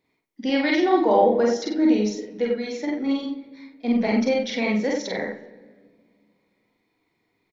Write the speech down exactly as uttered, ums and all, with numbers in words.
The original goal was to produce the recently invented transistor.